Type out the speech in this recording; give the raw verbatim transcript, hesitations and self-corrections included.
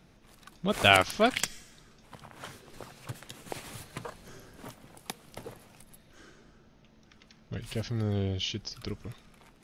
What the fuck? Ouais, ik ga even mijn shit droppen.